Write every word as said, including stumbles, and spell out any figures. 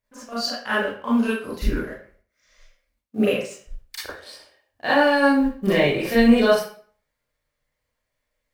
Aanpassen aan een andere cultuur. Meert? Um, nee, ik vind het niet lastig.